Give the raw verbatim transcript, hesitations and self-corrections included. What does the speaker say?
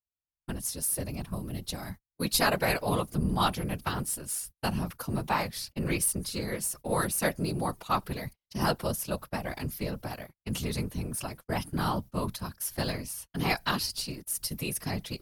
when it's just sitting at home in a jar. We chat about all of the modern advances that have come about in recent years, or certainly more popular, to help us look better and feel better, including things like retinol, Botox, fillers, and how attitudes to these kind of treatments